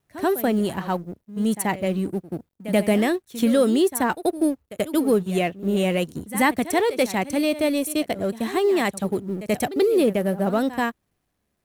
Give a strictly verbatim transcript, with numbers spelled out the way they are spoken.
kamfani a hagu mita ɗari uku. Daga nan kilomita uku da ɗigo biyar ne ya rage. Za ka tarar da shataletale sai ka ɗauki hanya ta hudu da ta ɓulle daga gabanka